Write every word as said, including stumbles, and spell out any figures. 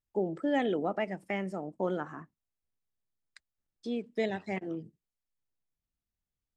กลุ่มเพื่อนหรือว่าไปกับแฟนสองคนเหรอคะที่เวลาแพลน